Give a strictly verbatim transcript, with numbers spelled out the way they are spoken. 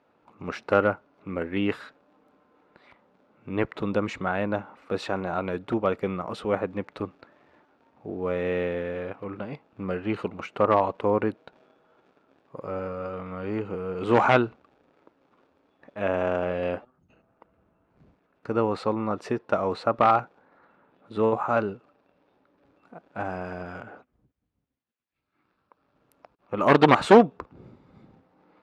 المشتري، المريخ، نبتون ده مش معانا بس يعني هنعدوه بعد كده ناقصه واحد نبتون، وقلنا ايه المريخ المشتري عطارد آه مريخ آه زحل آه كده وصلنا لستة او سبعة. زحل آه الارض محسوب